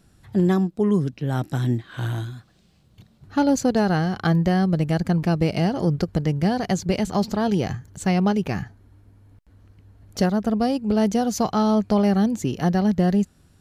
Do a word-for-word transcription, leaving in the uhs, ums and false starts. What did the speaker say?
enam puluh delapan H. Halo saudara, Anda mendengarkan K B R untuk pendengar S B S Australia. Saya Malika. Cara terbaik belajar soal toleransi adalah dari